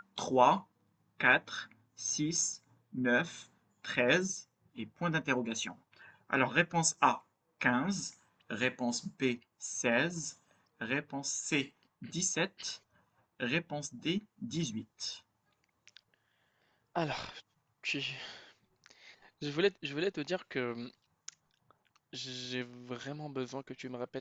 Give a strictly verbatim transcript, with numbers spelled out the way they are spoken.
trois, quatre, six, neuf, treize et point d'interrogation. Alors, réponse A, quinze, réponse B, seize, réponse C, dix-sept, réponse D, dix-huit. Alors, je voulais, je voulais te dire que j'ai vraiment besoin que tu me répètes